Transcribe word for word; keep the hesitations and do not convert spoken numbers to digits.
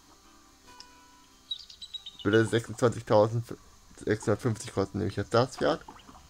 Würde sechsundzwanzigtausendsechshundertfünfzig kosten, nehme ich jetzt das Pferd.